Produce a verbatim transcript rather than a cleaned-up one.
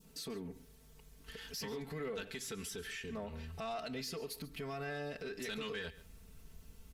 sorů. Si no, konkurujou. Taky jsem se všiml. No, a nejsou odstupňované... Cenově. Jako,